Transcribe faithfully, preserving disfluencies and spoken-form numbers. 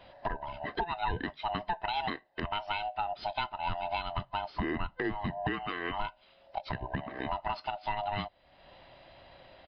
Probabilmente veniva menzionato prima, ad esempio in psichiatria mi viene da pensare alla banale, facciamo vedere la prescrizione della